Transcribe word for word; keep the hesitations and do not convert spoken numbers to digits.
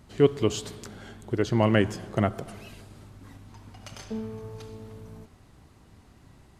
jutlust, kuidas Jumal meid kõnetab.